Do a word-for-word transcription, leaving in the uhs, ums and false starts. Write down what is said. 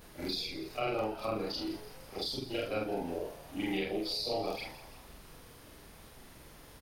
Monsieur Alain Ramadier, pour soutenir l'amendement numéro cent vingt-huit.